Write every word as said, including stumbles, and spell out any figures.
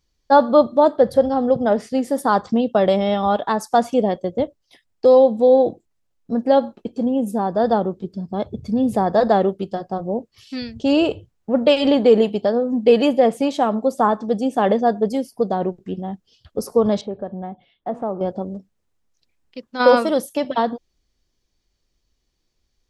तब बहुत बचपन का, हम लोग नर्सरी से साथ में ही पढ़े हैं और आसपास ही रहते थे। तो वो मतलब इतनी ज्यादा दारू पीता था, इतनी ज्यादा दारू पीता था वो, हम्म। कि वो डेली डेली पीता था। डेली जैसे ही शाम को सात बजे, साढ़े सात बजे उसको दारू पीना है, उसको नशे करना है, ऐसा हो गया था वो। कितना। तो फिर उसके बाद